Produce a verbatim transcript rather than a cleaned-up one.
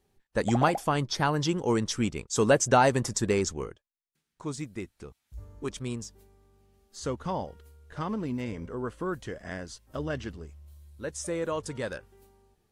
that you might find challenging or intriguing. So let's dive into today's word, cosiddetto, which means so-called, commonly named or referred to as allegedly. Let's say it all together.